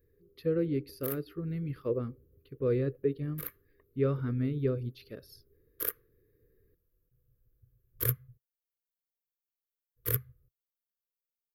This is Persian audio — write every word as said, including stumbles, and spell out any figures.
چرا یک ساعت رو نمیخوابم که باید بگم یا همه یا هیچ کس.